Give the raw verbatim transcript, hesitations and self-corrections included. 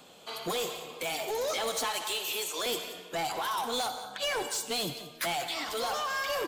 with that. That will try to get his lick back. Wow. Pull up, spin back. Pull up,